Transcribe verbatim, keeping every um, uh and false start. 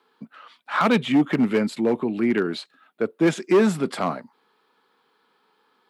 How did you convince local leaders that this is the time?